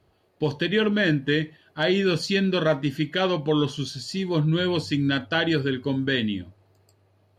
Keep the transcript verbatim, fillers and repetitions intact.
Posteriormente ha ido siendo ratificado por los sucesivos nuevos signatarios del convenio.